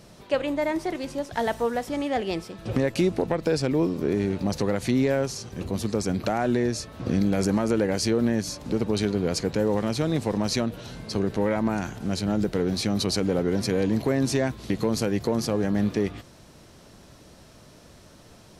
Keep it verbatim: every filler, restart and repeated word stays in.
que brindarán servicios a la población hidalguense. Mira, aquí por parte de salud, eh, mastografías, eh, consultas dentales, en las demás delegaciones, yo te puedo decir de la Secretaría de Gobernación, información sobre el Programa Nacional de Prevención Social de la Violencia y la Delincuencia, y CONSA, DICONSA, obviamente.